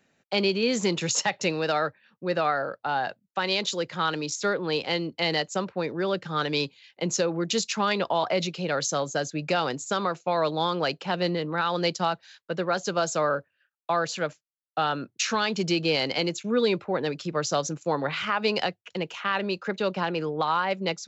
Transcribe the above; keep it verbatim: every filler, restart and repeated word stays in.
and it is intersecting with our with our uh, financial economy, certainly, and and at some point, real economy. And so we're just trying to all educate ourselves as we go. And some are far along, like Kevin and Raoul when they talk, but the rest of us are are sort of um, trying to dig in. And it's really important that we keep ourselves informed. We're having a, an academy, Crypto Academy live next